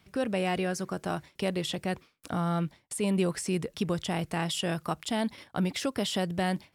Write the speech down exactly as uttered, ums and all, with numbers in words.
Körbejárja azokat a kérdéseket a szén-dioxid kibocsátás kapcsán, amik sok esetben